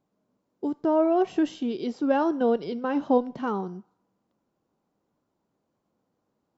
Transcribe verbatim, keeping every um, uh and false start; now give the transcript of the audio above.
Ootoro Sushi is well known in my hometown